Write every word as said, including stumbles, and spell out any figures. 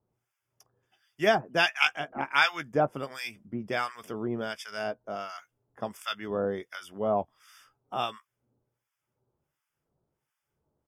Yeah, that I, I, I would definitely be down with a rematch of that uh, come February as well. Um,